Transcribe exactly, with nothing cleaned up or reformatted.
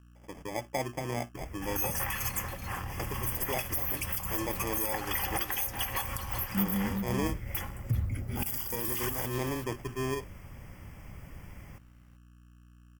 Peki hatta bir tane yapmasın böyle. Peki fıstık yapmasın. Ondan sonra bir ağır geçiyoruz. Onu böyle benim annemin dokuduğu